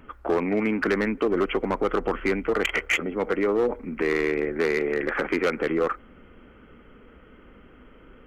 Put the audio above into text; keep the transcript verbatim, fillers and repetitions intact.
con un incremento del ocho coma cuatro por ciento respecto al mismo periodo del de, de ejercicio anterior.